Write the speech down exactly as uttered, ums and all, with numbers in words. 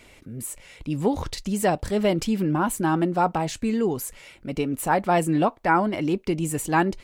Die Wucht dieser präventiven Maßnahmen war beispiellos. Mit dem zeitweisen Lockdown erlebte dieses Land,